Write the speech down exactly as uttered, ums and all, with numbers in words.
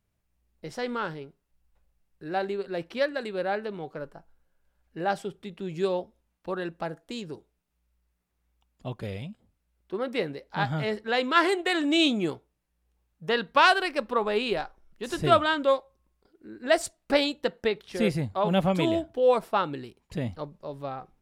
esa imagen, la, la izquierda liberal demócrata la sustituyó por el partido. Ok. ¿Tú me entiendes? A, es, la imagen del niño, del padre que proveía. Yo te sí. estoy hablando, let's paint the picture sí, sí. of una familia. Two poor family sí. of, of uh,